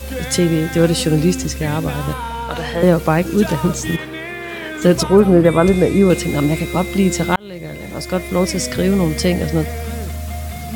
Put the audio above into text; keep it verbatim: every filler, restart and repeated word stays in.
tv, det var det journalistiske arbejde, og der havde jeg jo bare ikke uddannelsen. Så jeg troede, at jeg var lidt naiv og tænkte, at jeg kan godt blive tilrettelægger, jeg kan også godt få lov til at skrive nogle ting og sådan noget.